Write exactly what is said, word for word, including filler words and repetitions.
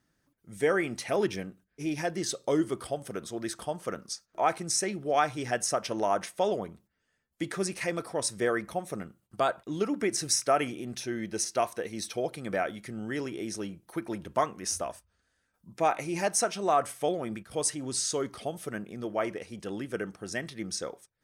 very intelligent, he had this overconfidence or this confidence. I can see why he had such a large following, because he came across very confident. But little bits of study into the stuff that he's talking about, you can really easily, quickly debunk this stuff. But he had such a large following because he was so confident in the way that he delivered and presented himself.